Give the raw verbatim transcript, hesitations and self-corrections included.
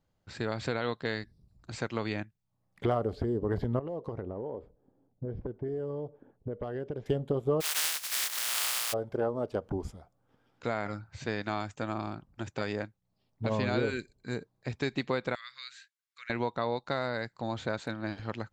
Si va a ser algo que hacerlo bien. Claro, sí, porque si no, luego corre la voz. Este tío le pagué trescientos dólares para entregar una chapuza. Claro, sí, no, esto no, no está bien. Al No, yo, final, eh, este tipo de trabajos con el boca a boca es como se hacen mejor las